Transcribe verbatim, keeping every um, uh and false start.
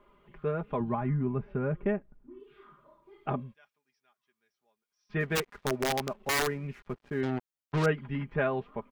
Sir, for Ryula Circuit. I'm definitely snatching this one. Civic for one, Orange for two. Great details for